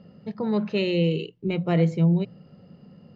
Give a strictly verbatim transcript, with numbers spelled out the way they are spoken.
Es como que me pareció muy